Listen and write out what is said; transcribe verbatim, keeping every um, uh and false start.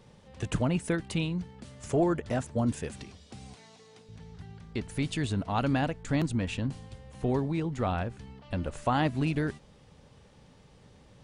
The twenty thirteen Ford F one fifty. It features an automatic transmission, four-wheel drive, and a five liter